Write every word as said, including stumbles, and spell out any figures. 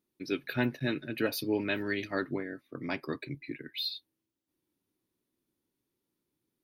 of content-addressable memory hardware for microcomputers.